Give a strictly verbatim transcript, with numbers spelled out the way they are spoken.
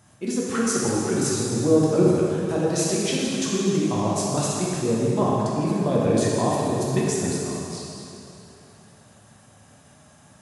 It is a principle of criticism the world over that the distinctions between the arts must be clearly marked, even by those who afterwards mix those arts.